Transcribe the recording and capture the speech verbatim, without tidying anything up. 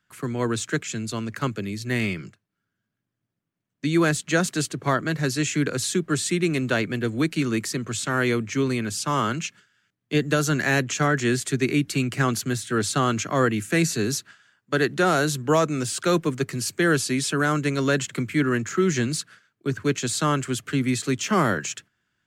for more restrictions on the companies named. The U S Justice Department has issued a superseding indictment of WikiLeaks impresario Julian Assange. It doesn't add charges to the eighteen counts Mister Assange already faces, but it does broaden the scope of the conspiracy surrounding alleged computer intrusions with which Assange was previously charged.